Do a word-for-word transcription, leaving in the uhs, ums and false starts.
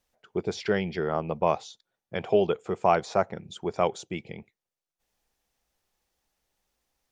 with a stranger on the bus and hold it for five seconds without speaking.